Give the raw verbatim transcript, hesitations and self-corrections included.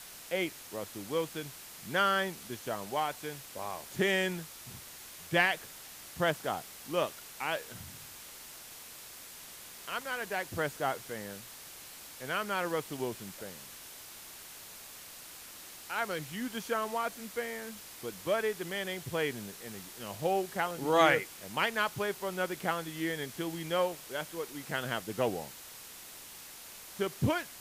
Eight, Russell Wilson. Nine, Deshaun Watson. Wow. Ten, Dak Prescott. Look, I, I'm not a Dak Prescott fan, and I'm not a Russell Wilson fan. I'm a huge Deshaun Watson fan, but buddy, the man ain't played in a, in a, in a whole calendar right. year. And might not play for another calendar year, and until we know, that's what we kind of have to go on. To put